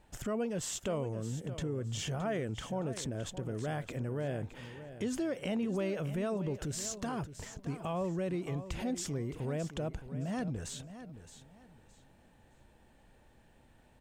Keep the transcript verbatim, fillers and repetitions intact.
Throwing a stone into a giant hornet's nest of Iraq and Iran, is there any way available to stop the already intensely ramped up madness?